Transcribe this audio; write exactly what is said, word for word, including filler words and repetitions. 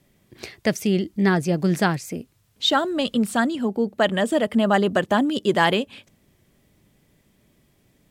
तफसील नाजिया गुलजार से। शाम में इंसानी हुकूक पर नजर रखने वाले बरतानवी इदारे